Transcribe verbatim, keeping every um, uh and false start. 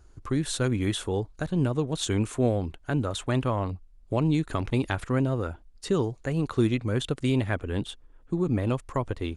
proved so useful that another was soon formed, and thus went on, one new company after another, till they included most of the inhabitants who were men of property.